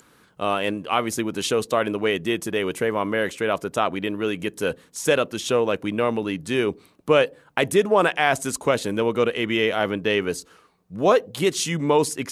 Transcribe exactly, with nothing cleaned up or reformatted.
Uh, and obviously with the show starting the way it did today with Trayvon Merrick straight off the top, we didn't really get to set up the show like we normally do. But I did want to ask this question, then we'll go to A B A Ivan Davis. What gets you most excited